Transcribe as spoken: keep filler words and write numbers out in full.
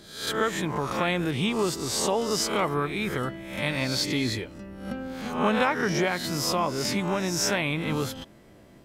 Description proclaimed that he was the sole discoverer of ether and anesthesia. When Doctor Jackson saw this, he went insane and was